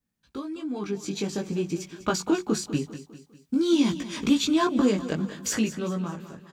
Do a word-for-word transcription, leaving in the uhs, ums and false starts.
Он не может сейчас ответить, поскольку спит. «Нет, речь не об этом», — всхлипнула Марфа.